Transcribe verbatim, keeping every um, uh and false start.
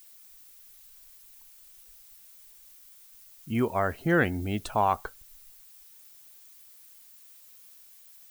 You are hearing me talk.